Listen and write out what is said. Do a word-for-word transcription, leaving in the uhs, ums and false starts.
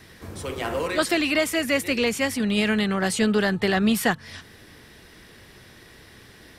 Soñadores. Los feligreses de esta iglesia se unieron en oración durante la misa.